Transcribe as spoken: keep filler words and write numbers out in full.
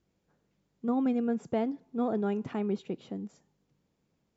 no minimum spend, no annoying time restrictions.